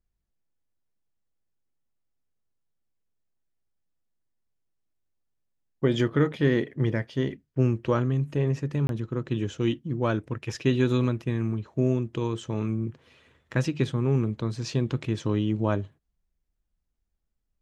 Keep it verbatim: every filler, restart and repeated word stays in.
Pues yo creo que, mira que puntualmente en ese tema, yo creo que yo soy igual, porque es que ellos dos mantienen muy juntos, son casi que son uno, entonces siento que soy igual.